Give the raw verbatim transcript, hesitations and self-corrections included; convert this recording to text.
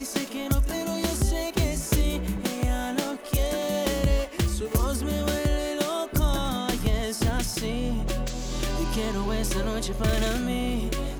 Dice que no, pero yo sé que sí, ella lo quiere. Su voz me vuelve loco y es así. Y quiero esta noche para mí.